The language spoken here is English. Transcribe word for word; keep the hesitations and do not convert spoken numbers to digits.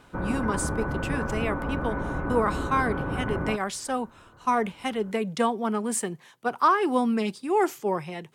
You must speak the truth. They are people who are hard-headed. They are so hard-headed they don't want to listen. But I will make your forehead